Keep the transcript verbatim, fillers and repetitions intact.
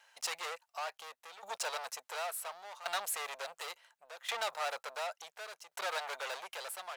ಈಚೆಗೆ ಆಕೆ ತೆಲುಗು ಚಲನಚಿತ್ರ ಸಮ್ಮೋಹನಂ ಸೇರಿದಂತೆ ದಕ್ಷಿಣ ಭಾರತದ ಇತರ ಚಿತ್ರರಂಗಗಳಲ್ಲಿ ಕೆಲಸ ಮಾಡಿದ್ದಾರೆ.